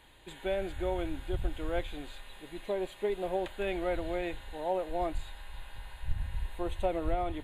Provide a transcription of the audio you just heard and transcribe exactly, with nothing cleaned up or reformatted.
These bends go in different directions. If you try to straighten the whole thing right away or all at once, first time around, you